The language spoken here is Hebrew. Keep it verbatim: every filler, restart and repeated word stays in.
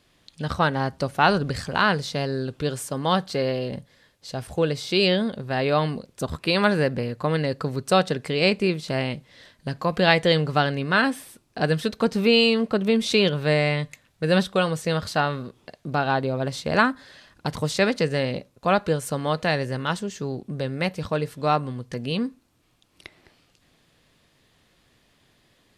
נכון, התופעה הזאת בכלל של פרסומות ש... שהפכו לשיר, והיום צוחקים על זה בכל מיני קבוצות של קריאייטיב, שלקופירייטרים כבר נמאס, אז הם פשוט כותבים, כותבים שיר, ו... וזה מה שכולם עושים עכשיו ברדיו. אבל השאלה, את חושבת שזה, כל הפרסומות האלה, זה משהו שהוא באמת יכול לפגוע במותגים?